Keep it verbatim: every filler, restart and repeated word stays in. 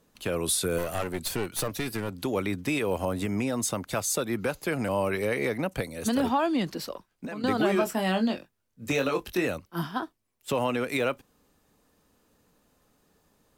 hos Arvids fru. Samtidigt är det en dålig idé att ha en gemensam kassa. Det är bättre om ni har era egna pengar istället. Men nu har de ju inte så. Nej, och nu undrar jag vad ska jag göra nu? Dela upp det igen. Aha. Så har ni era